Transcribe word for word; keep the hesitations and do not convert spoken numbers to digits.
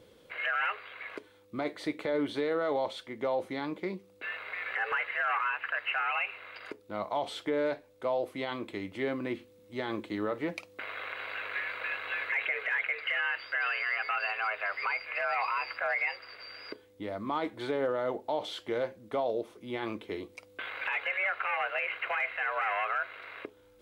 Zero. Mexico zero, Oscar Golf Yankee. Uh, Mike zero, Oscar Charlie. No, Oscar Golf Yankee, Germany Yankee, Roger. I can I can just barely hear you about that noise there. Mike zero, Oscar again. Yeah, Mike zero, Oscar Golf Yankee. I uh, give you a call at least twice in a row, over.